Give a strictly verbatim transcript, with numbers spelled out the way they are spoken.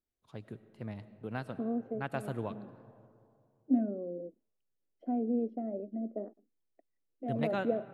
คอยกึกใช่ไหมดูน่าสนน่าจะสะดวกเออใช่พี่ใช่น่าจะหรือไม่ก็